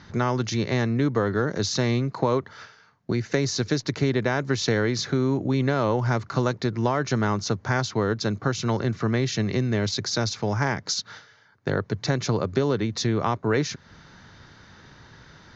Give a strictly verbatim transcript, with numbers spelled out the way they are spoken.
Technology Ann Neuberger as saying, quote, "We face sophisticated adversaries who, we know, have collected large amounts of passwords and personal information in their successful hacks. Their potential ability to operation